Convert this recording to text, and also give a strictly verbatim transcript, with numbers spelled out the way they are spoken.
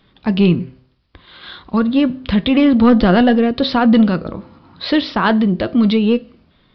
Again. और ये thirty days बहुत ज़्यादा लग रहा है तो सात दिन का करो, सिर्फ सात दिन तक मुझे ये